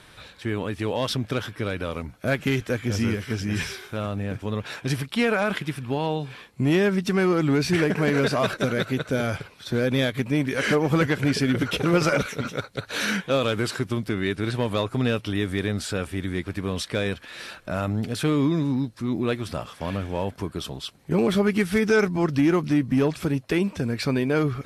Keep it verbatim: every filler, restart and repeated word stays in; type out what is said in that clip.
So jy het jou asem teruggekry daarin. Ek het, ek is hier, ek is hier. Ja nee, ek wonder. Is die verkeer erg, het jy verdwaal? Nee, weet jy my horlosie lyk my was agter. Ek het uh, so nee, ek het nie ek kan ongelukkig nie sê die verkeer was erg. Ja, right, dis goed om te weet. Dis maar welkom in die ateljee weer eens uh, vir hierdie week wat jy by ons kuier. Ehm um, so hoe hoe, hoe, hoe lyk ons dag? Waarna waar fokus ons? Jongens, 'n bietjie verder borduur op die beeld van die tent en ek sal net nou